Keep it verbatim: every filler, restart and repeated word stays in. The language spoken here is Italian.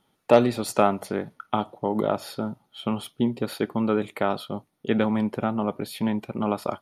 Tali sostanze, acqua o gas, sono spinti a seconda del caso ed aumenteranno la pressione interna alla sacca.